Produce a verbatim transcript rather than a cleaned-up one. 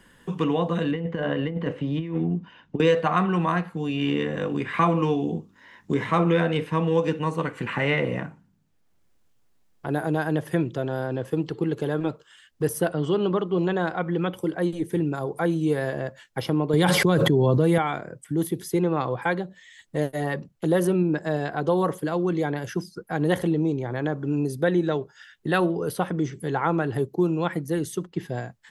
بالوضع اللي انت اللي انت فيه و... ويتعاملوا معاك وي... ويحاولوا ويحاولوا يعني يفهموا وجهة نظرك في الحياة يعني. انا انا انا فهمت انا انا فهمت كل كلامك. بس اظن برضو ان انا قبل ما ادخل اي فيلم او اي آه، عشان ما اضيعش وقتي واضيع فلوسي في سينما او حاجه، آه، لازم آه، ادور في الاول، يعني اشوف انا داخل لمين. يعني انا بالنسبه لي، لو لو صاحب العمل هيكون واحد زي السبكي،